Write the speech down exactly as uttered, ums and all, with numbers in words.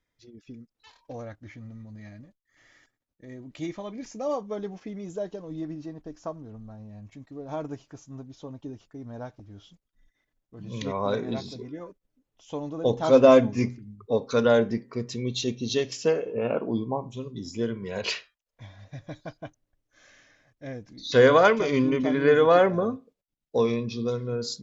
bir film olarak düşündüm bunu yani. E, bu keyif alabilirsin ama böyle bu filmi izlerken uyuyabileceğini pek sanmıyorum ben yani. Çünkü böyle her dakikasında bir sonraki dakikayı merak ediyorsun. Böyle sürekli Ya, bir merakla geliyor. Sonunda da bir o ters köşe kadar oluyor dik film. o kadar dikkatimi çekecekse eğer uyumam canım, izlerim yani. Evet, Şey var mı? kendini Ünlü kendini birileri var izletir yani. mı? Oyuncuların arasında